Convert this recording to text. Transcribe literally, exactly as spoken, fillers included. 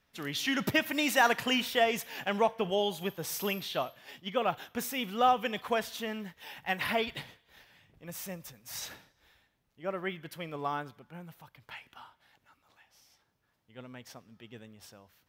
Shoot epiphanies out of cliches and rock the walls with a slingshot. You gotta perceive love in a question and hate in a sentence. You gotta read between the lines, but burn the fucking paper nonetheless. You gotta make something bigger than yourself.